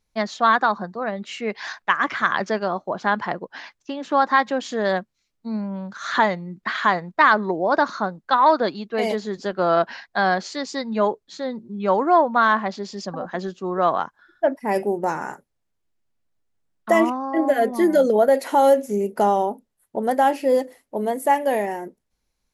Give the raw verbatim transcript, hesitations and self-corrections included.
面刷到很多人去打卡这个火山排骨，听说它就是嗯很很大摞的很高的一堆，就对，是这个呃是是牛是牛肉吗？还是是什么？还是猪肉啊？的排骨吧。但是真的真的哦，摞的超级高。我们当时我们三个人，